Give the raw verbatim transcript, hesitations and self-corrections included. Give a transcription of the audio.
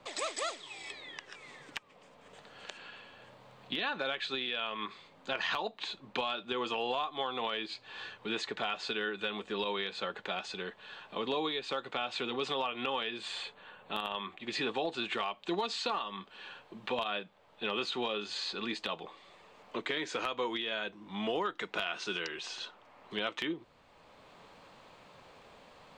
Yeah, that actually um, that helped, but there was a lot more noise with this capacitor than with the low E S R capacitor. Uh, with low E S R capacitor, there wasn't a lot of noise. Um, you can see the voltage drop. There was some, but you know, this was at least double. Okay, so how about we add more capacitors? We have two.